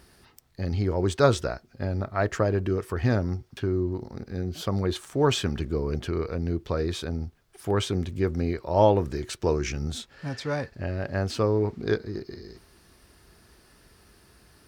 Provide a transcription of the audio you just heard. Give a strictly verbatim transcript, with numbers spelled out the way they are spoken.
And he always does that. And I try to do it for him to, in some ways, force him to go into a new place and force him to give me all of the explosions. That's right. Uh, and so it, it,